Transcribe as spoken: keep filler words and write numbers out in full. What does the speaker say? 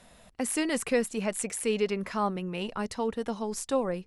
As soon as Kirsty had succeeded in calming me, I told her the whole story.